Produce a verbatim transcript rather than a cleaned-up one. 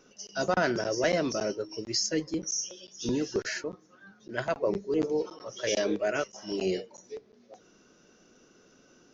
abana bayambaraga ku bisage (inyogosho) naho abagore bo bakayambara ku mwego